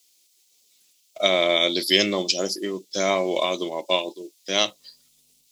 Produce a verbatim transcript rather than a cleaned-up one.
آه لفيينا ومش عارف ايه وبتاع، وقعدوا مع بعض وبتاع،